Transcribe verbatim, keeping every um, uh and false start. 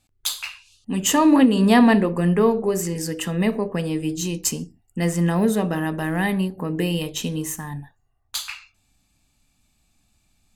Mchomo ni nyama ndogo ndogo zilizochomekwa kwenye vijiti na zinauzwa barabarani kwa bei ya chini sana.